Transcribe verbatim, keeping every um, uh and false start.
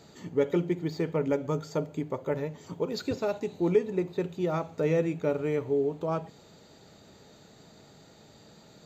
वैकल्पिक विषय पर लगभग सबकी पकड़ है। और इसके साथ ही कॉलेज लेक्चर की आप तैयारी कर रहे हो तो आप